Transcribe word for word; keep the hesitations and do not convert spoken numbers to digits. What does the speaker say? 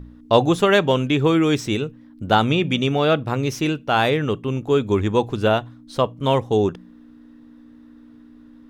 অগোচৰে বন্দী হৈ ৰৈছিল দামী বিনিময়ত ভাঙিছিল তাইৰ নতুনকৈ গঢ়িব খোজা স্বপ্নৰ সৌধ